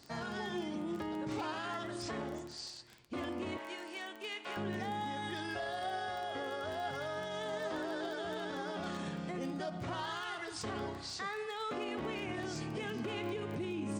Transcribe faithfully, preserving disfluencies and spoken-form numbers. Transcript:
The promises. He'll give you, he'll give you love in the Potter's house. I know he will. He'll give you peace